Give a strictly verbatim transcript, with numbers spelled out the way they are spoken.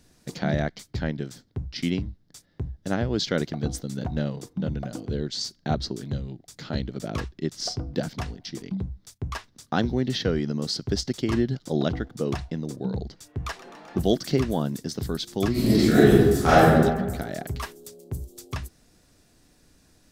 a kayak kind of cheating. And I always try to convince them that no, no, no, no, there's absolutely no kind of about it. It's definitely cheating. I'm going to show you the most sophisticated electric boat in the world. The Volt K one is the first fully integrated electric kayak.